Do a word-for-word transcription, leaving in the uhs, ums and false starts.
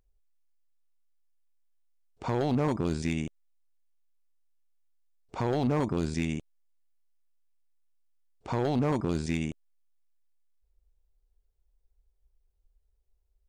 Pornography. Pornography. Pornography.